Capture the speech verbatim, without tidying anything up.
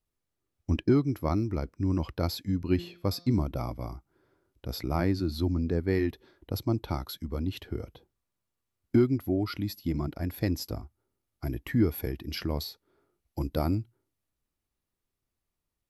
Und irgendwann bleibt nur noch das übrig, was immer da war, das leise Summen der Welt, das man tagsüber nicht hört. Irgendwo schließt jemand ein Fenster, eine Tür fällt ins Schloss, und dann